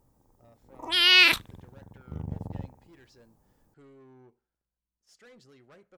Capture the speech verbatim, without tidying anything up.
uh, from the director Wolfgang Peterson, who, strangely, right